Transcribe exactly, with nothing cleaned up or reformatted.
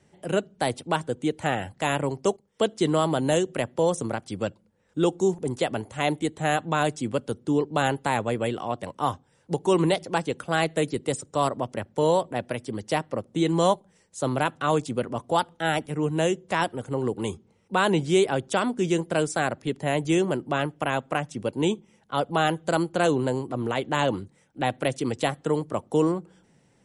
រឹតតែច្បាស់ទៅទៀតថាការរងទុក្ខពិតជានាំមកនូវព្រះពរសម្រាប់ជីវិតលោកគូសបញ្ជាក់បន្ថែមទៀតថាបើជីវិតទទួលបានតែអ្វីៗល្អទាំងអស់បុគ្គលម្នាក់ច្បាស់ជាคล้ายទៅជាទេសកលរបស់ព្រះពរដែលព្រះជាម្ចាស់ប្រទានមកសម្រាប់ឲ្យជីវិតរបស់គាត់អាចរស់នៅកើតនៅក្នុងលោកនេះបើនិយាយឲ្យចំគឺយើងត្រូវសារភាពថាយើងមិនបានប្រើប្រាស់ជីវិតនេះឲ្យបានត្រឹមត្រូវនឹងតម្លៃដើមដែលព្រះជាម្ចាស់ទ្រង់ប្រគល់